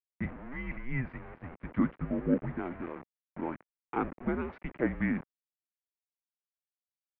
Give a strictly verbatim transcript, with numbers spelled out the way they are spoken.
It really is easy to judge them on what we don't know, right? And when Ascii came in,